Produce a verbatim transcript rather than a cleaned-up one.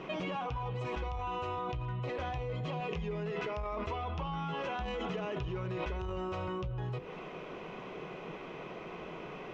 ella música, era ella iónica, papá era ella iónica.